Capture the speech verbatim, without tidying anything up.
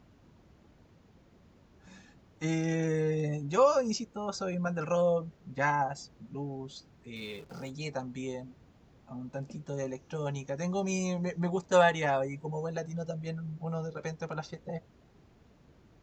Eh, yo, insisto, soy más del rock, jazz, blues, eh, reggae también, un tantito de electrónica. Tengo mi, me, me gusta variado y como buen latino también uno de repente para las fiestas